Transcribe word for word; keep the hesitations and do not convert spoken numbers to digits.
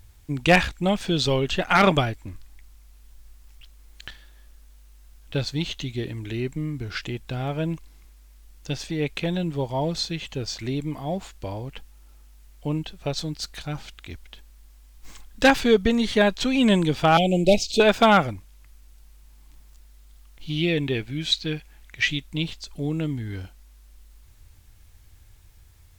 Gärtner für solche Arbeiten. Das Wichtige im Leben besteht darin, dass wir erkennen, woraus sich das Leben aufbaut und was uns Kraft gibt. Dafür bin ich ja zu Ihnen gefahren, um das zu erfahren. Hier in der Wüste geschieht nichts ohne Mühe.